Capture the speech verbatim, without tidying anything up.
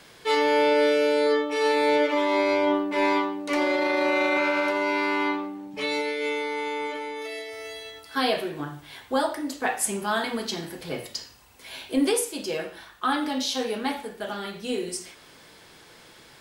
Hi everyone, welcome to Practicing Violin with Jennifer Clift. In this video I'm going to show you a method that I use